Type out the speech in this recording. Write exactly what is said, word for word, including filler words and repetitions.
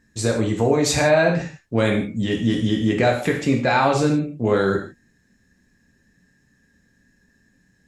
Is that what you've always had when you you, you got fifteen thousand where